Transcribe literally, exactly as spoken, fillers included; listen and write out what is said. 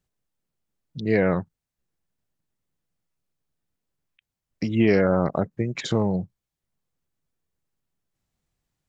Yeah, yeah, I think so.